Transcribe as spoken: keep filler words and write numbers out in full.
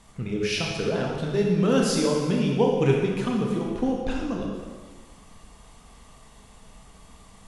Leo shut her out, and then mercy on me, what would have become of your poor Pamela?